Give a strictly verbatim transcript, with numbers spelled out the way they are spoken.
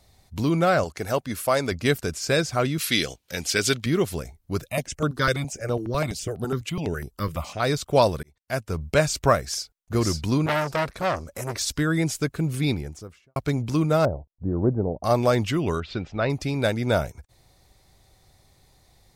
Blue Nile can help you find the gift that says how you feel and says it beautifully, with expert guidance and a wide assortment of jewelry of the highest quality at the best price. Go to Blue Nile dot com and experience the convenience of shopping Blue Nile, the original online jeweler since nineteen ninety-nine.